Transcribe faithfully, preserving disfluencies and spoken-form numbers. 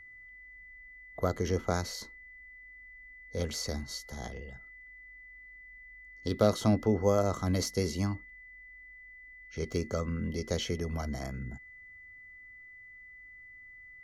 Quoi que je fasse, elle s'installe. Et par son pouvoir anesthésiant, j'étais comme détaché de moi-même.